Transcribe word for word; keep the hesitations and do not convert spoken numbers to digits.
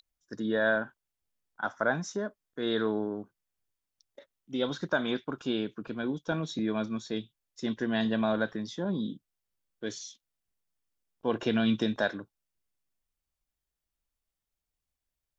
sería a Francia, pero digamos que también es porque, porque me gustan los idiomas, no sé, siempre me han llamado la atención y pues, ¿por qué no intentarlo?